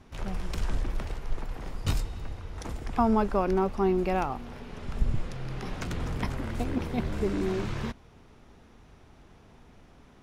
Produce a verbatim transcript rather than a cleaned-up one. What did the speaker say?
Oh my god, no, I can't even get up.